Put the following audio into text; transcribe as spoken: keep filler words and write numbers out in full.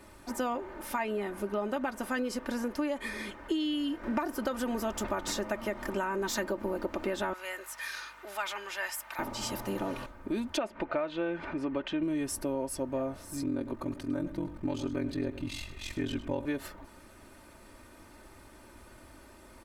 Bardzo fajnie wygląda, bardzo fajnie się prezentuje i bardzo dobrze mu z oczu patrzy, tak jak dla naszego byłego papieża, więc uważam, że sprawdzi się w tej roli. Czas pokaże, zobaczymy, jest to osoba z innego kontynentu, może będzie jakiś świeży powiew.